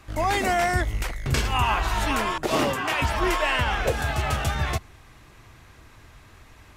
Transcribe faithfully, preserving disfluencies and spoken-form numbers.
Pointer! Ah, shoot! Oh, nice rebound!